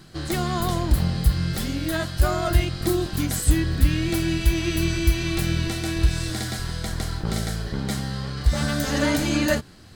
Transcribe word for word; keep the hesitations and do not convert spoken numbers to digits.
Qui attend les coups qui supplient.